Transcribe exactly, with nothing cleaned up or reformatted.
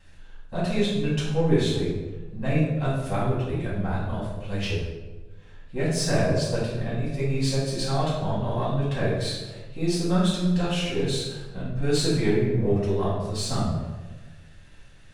that he is notoriously, nay avowedly, a man of pleasure, yet says that in anything he sets his heart upon or undertakes, he is the most industrious and persevering mortal under the sun.